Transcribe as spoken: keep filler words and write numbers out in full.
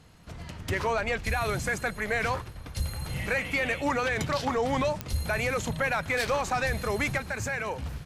Llegó Daniel tirado, encesta el primero. Rey tiene uno dentro, uno uno. Daniel lo supera, tiene dos adentro, ubica el tercero.